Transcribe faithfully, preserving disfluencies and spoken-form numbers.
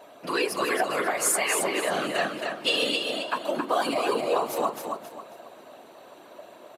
Luiz Governador Marcelo Miranda e acompanha aí o povo.